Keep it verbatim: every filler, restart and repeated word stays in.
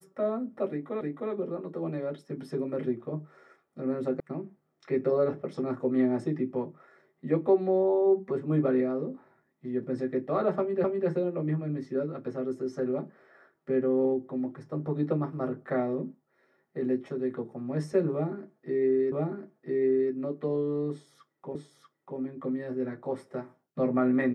está, está rico, rico, la verdad, no te voy a negar, siempre se come rico, al menos acá, ¿no? Que todas las personas comían así, tipo, yo como pues muy variado, y yo pensé que todas las familias, familias eran lo mismo en mi ciudad, a pesar de ser selva, pero como que está un poquito más marcado el hecho de que como es selva, eh, va, eh, no todos cos- comen comidas de la costa normalmente.